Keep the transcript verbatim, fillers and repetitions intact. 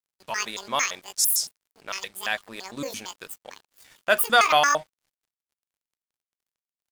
body and mind. It's not exactly an illusion at this point. That's about all.